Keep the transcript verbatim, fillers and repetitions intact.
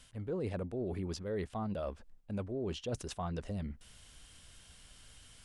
And Billy had a bull he was very fond of, and the bull was just as fond of him.